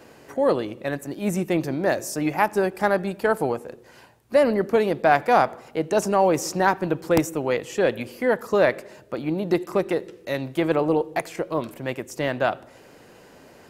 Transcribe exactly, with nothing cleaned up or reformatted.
poorly, and it's an easy thing to miss, so you have to kind of be careful with it. Then when you're putting it back up, it doesn't always snap into place the way it should. You hear a click, but you need to click it and give it a little extra oomph to make it stand up.